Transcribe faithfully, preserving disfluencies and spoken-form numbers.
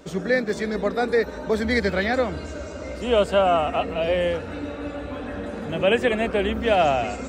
Suplente, siendo importante, ¿vos sentís que te extrañaron? Sí, o sea, eh, me parece que en esta Olimpia